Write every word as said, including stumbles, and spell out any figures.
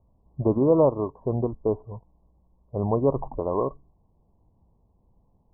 Debido a la reducción del peso, el muelle recuperador